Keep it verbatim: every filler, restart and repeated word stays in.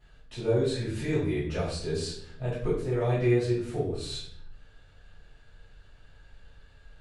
to those who feel the injustice and put their ideas in force.